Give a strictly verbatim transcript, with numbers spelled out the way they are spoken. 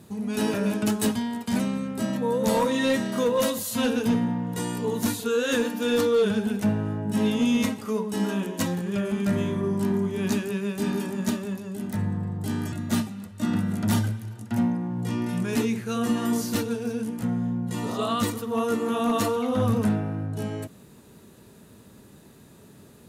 Moje kose osedłe niko ne miluje. Mejhana se zatvara